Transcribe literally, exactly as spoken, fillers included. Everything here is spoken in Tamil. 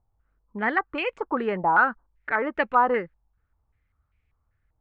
நல்லா பேச்சு குளியண்டா, கழுத்த பாரு.